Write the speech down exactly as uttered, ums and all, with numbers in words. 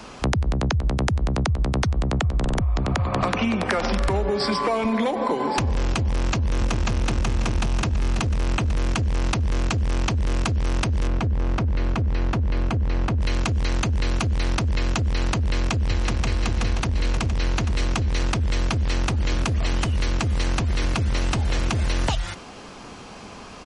Aquí casi todos están locos.